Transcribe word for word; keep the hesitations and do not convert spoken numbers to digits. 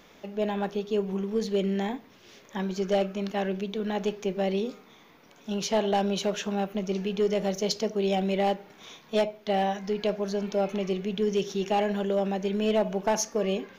দেখবেন, আমাকে কেউ ভুল বুঝবেন না। আমি যদি একদিন কারো ভিডিও না দেখতে পারি, ইনশাল্লাহ আমি সব সময় আপনাদের ভিডিও দেখার চেষ্টা করি। আমি রাত একটা দুইটা পর্যন্ত আপনাদের ভিডিও দেখি, কারণ হলো আমাদের মেয়ের আব্বু কাজ করে,